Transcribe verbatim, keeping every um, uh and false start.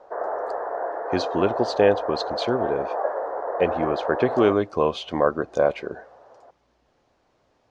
His political stance was conservative, and he was particularly close to Margaret Thatcher.